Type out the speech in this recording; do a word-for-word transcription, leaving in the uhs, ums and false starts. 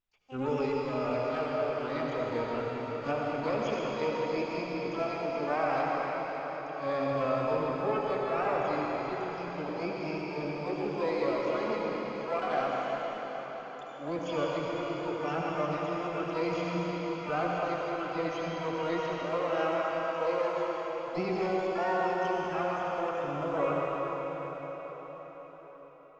to really uh, kind of put my info together. Now the convention is the eighteenth to the twentieth of July, and uh, then the Core Technology, fifteenth to the eighteenth, and this is a uh, training class which uh, includes ongoing instrumentation, drivetrain instrumentation, filtration, oil analysis, sales, diesel, small engine, power sports, and more.